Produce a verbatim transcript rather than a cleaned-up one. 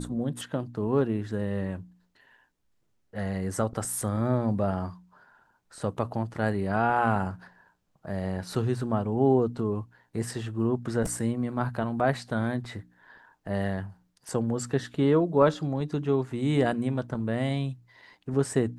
muitos cantores, é, é, Exalta Samba, Só Pra Contrariar, é, Sorriso Maroto, esses grupos assim me marcaram bastante. É, são músicas que eu gosto muito de ouvir, anima também. E você,